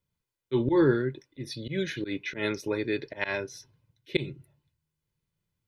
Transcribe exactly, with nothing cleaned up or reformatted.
The word is usually translated as "king".